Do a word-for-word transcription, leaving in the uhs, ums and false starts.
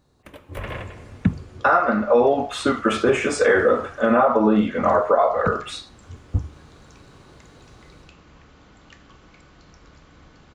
I'm an old superstitious Arab, and I believe in our proverbs.